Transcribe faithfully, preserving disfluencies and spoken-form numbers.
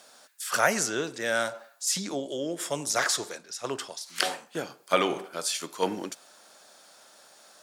Freise, der C O O von Saxovent ist. Hallo Thorsten. Moin. Ja, hallo, herzlich willkommen und